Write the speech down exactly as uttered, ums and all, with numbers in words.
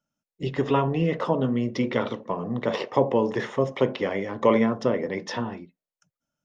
I gyflawni economi di-garbon, gall pobl ddiffodd plygiau a goleuadau yn eu tai.